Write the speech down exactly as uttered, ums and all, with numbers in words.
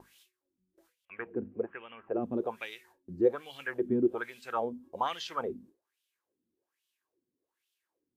అంబేద్కర్ స్మృతి వనం శిలాఫలకంపై జగన్మోహన్ రెడ్డి పేరు తొలగించడం అమానుష్యమని